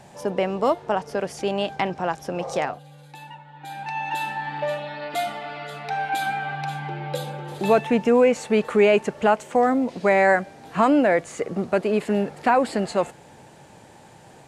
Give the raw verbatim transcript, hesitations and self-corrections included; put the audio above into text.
So Bembo, Palazzo Rossini and Palazzo Michiel. What we do is we create a platform where hundreds, but even thousands of